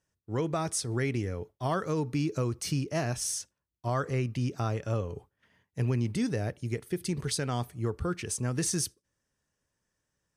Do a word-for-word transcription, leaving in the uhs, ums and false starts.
Robots Radio, R O B O T S R A D I O. And when you do that, you get fifteen percent off your purchase. Now, this is